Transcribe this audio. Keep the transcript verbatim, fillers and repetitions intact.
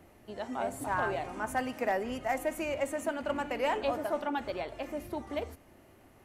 Más, Exacto, más, más alicradita. ¿Ese, sí, ¿Ese son otro material? Ese es otro material. Ese es suplex.